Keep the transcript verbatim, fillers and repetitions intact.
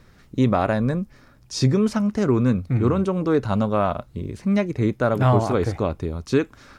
이 말에는 지금 상태로는 음. 이런 정도의 단어가 이 생략이 돼 있다라고 아, 볼 수가 오케이. 있을 것 같아요. 즉